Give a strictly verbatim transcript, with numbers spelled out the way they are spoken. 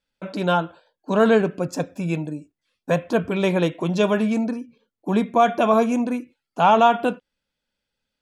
மாற்றினால் குரல் எழுப்ப சக்தியின்றி, பெற்ற பிள்ளைகளை கொஞ்ச வழியின்றி, குளிப்பாட்ட வகையின்றி, தாளாட்ட